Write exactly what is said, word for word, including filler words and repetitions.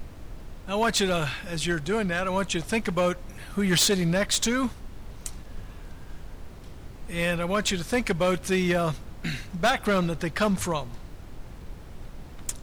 I want you to, as you're doing that, I want you to think about who you're sitting next to, and I want you to think about the uh, background that they come from.